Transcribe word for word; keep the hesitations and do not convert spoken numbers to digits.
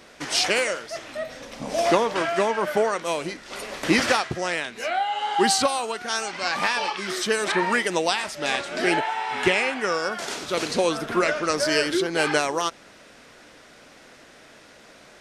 Chairs. Going for going for four him. Oh, he he's got plans. We saw what kind of uh, havoc these chairs could wreak in the last match between Ganger, which I've been told is the correct pronunciation, and uh, Ron.